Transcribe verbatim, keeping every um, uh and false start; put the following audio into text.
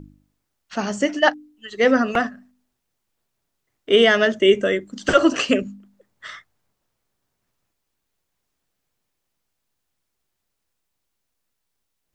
فحسيت لا، مش جايبه همها. ايه عملت ايه؟ طيب كنت بتاخد كام؟